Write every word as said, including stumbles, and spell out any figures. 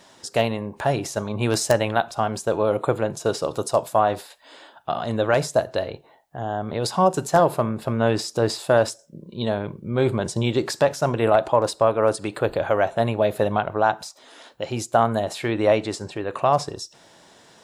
gaining pace. I mean, he was setting lap times that were equivalent to sort of the top five uh, in the race that day. Um, it was hard to tell from, from those those first, you know, movements, and you'd expect somebody like Pol Espargaro to be quick at Jerez anyway for the amount of laps that he's done there through the ages and through the classes.